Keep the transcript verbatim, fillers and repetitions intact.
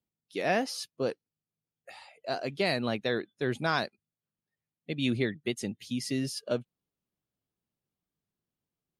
guess, but uh, again, like there, there's not, maybe you hear bits and pieces of